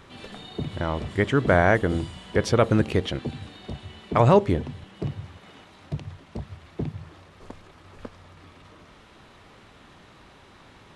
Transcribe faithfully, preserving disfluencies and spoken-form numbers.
Now, get your bag and get set up in the kitchen. I'll help you.